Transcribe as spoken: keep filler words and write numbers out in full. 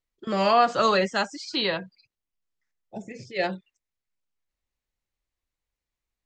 Nossa, ou esse eu assistia. Assistia.